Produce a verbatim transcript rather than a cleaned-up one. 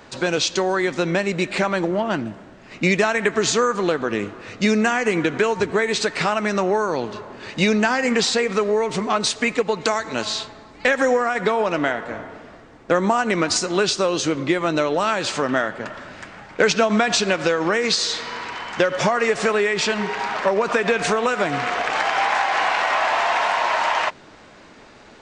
It's been a story of the many becoming one, uniting to preserve liberty, uniting to build the greatest economy in the world, uniting to save the world from unspeakable darkness. Everywhere I go in America, there are monuments that list those who have given their lives for America. There's no mention of their race, their party affiliation, or what they did for a living.